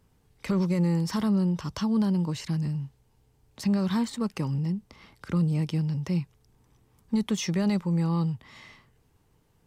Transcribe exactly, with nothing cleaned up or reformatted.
결국에는 사람은 다 타고나는 것이라는 생각을 할 수밖에 없는 그런 이야기였는데, 근데 또 주변에 보면